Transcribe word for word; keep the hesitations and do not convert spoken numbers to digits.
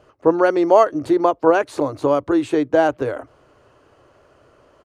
from Remy Martin, Team Up for Excellence. So I appreciate that there.